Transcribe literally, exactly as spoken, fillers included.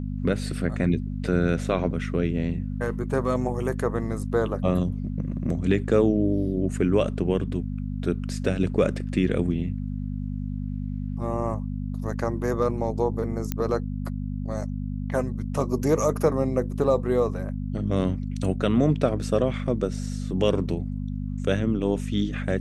بس فكانت آه، صعبة شوية يعني. كانت بتبقى مهلكة بالنسبة لك. اه، مهلكة، وفي الوقت برضو بت- بتستهلك وقت كتير قوي يعني. اه، فكان بيبقى الموضوع بالنسبة لك ما- كان بتقدير أكتر من إنك بتلعب رياضة يعني. اه، هو كان ممتع بصراحة، بس برضو فاهم اللي هو في حاجات